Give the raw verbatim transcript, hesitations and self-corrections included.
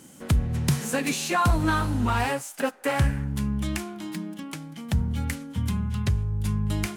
завещал нам маэстро Т.